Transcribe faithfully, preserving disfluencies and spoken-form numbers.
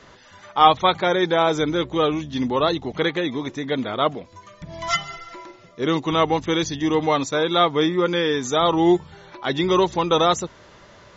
a fakare da zandar kula rujin bora iko kare kai go gite ganda rabo irin kuna bon fere se juro mo an sai la bayi wane zaro a jingaro fonda rasa